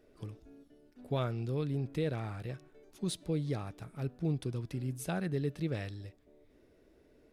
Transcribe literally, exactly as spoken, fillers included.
quando l'intera area fu spogliata al punto da utilizzare delle trivelle.